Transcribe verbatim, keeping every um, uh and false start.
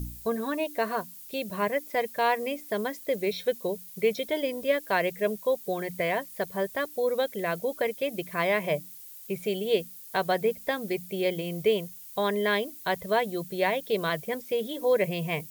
उन्होंने कहा कि भारत सरकार ने समस्त विश्व को डिजिटल इंडिया कार्यक्रम को पूर्णतया सफलतापूर्वक लागू करके दिखाया है, इसीलिए अब अधिकतम वित्तीय लेन देन ऑनलाइन अथवा यूपीआई के माध्यम से ही हो रहे हैं।